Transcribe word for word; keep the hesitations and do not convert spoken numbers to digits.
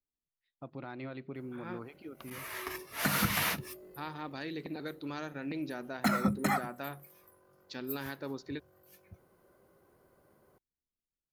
अब पुरानी वाली पूरी हाँ लोहे की होती है। हाँ हाँ भाई, लेकिन अगर तुम्हारा रनिंग ज्यादा है, अगर तुम्हें ज्यादा चलना है, तब उसके लिए